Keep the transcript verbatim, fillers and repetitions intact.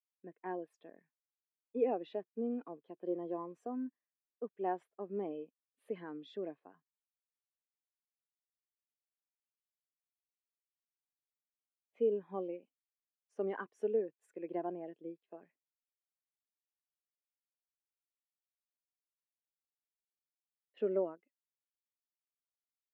McAllister. I översättning av Katarina Jansson, uppläst av mig, Siham Shurafa. Till Holly, som jag absolut skulle gräva ner ett lik för. Prolog.